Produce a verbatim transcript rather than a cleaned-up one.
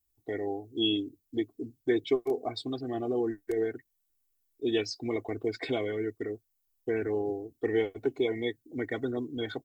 pero y de, de hecho hace una semana la volví a ver y ya es como la cuarta vez que la veo, yo creo. Pero, pero fíjate que a mí me, me queda pensando, me deja